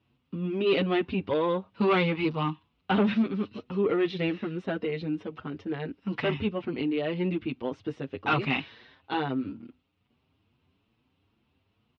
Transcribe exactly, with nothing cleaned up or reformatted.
me and my people. Who are your people? Um, who originate from the South Asian subcontinent. Okay. Or people from India, Hindu people specifically. Okay. Um,